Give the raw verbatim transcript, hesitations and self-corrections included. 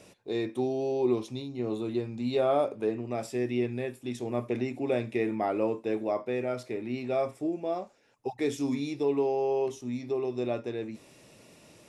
Eh, tú, los niños de hoy en día ven una serie en Netflix o una película en que el malote guaperas que liga, fuma, o que su ídolo, su ídolo de la televisión